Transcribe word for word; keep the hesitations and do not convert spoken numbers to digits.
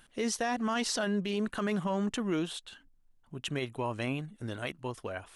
Is that my sunbeam coming home to roost?" which made Gauvain and the knight both laugh.